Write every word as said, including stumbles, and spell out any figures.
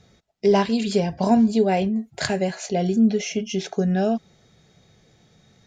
La rivière Brandywine traverse la ligne de chute jusqu'au nord.